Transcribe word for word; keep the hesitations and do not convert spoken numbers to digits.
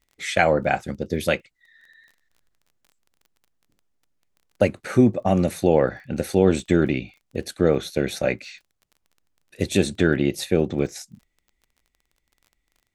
shower bathroom, but there's like like poop on the floor, and the floor is dirty. It's gross. There's like, it's just dirty. It's filled with